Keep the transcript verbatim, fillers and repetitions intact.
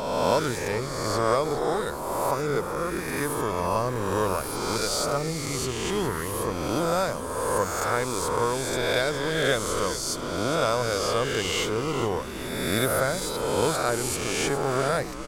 Day is around the corner. Find the perfect gift for the mom in your life with a stunning piece of jewelry from Blue Nile. From timeless pearls to dazzling gemstones, Blue Nile has something to adore. Need it fast? Most items can ship overnight.